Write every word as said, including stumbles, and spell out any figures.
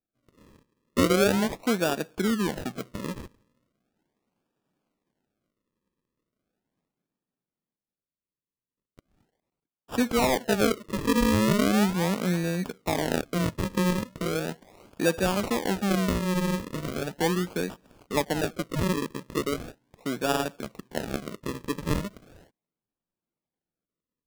Debemos jugar trivia, ¿sí? Sí, claro, pero para la casa es felices, la paleta que puedes jugar,